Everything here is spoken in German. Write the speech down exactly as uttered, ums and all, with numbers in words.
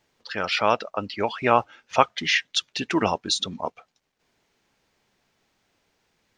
Patriarchat Antiochia faktisch zum Titularbistum ab.